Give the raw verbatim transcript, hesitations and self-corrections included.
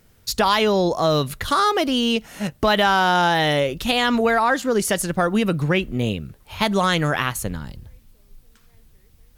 style of comedy, but uh, Cam, where ours really sets it apart, we have a great name, Headline or Asinine.